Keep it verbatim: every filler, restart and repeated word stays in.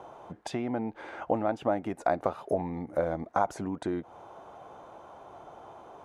Themen und manchmal geht es einfach um ähm, absolute